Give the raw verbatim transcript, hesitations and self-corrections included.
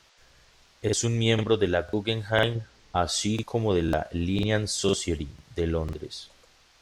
Es un miembro de la Guggenheim, así como de la Linnean Society de Londres.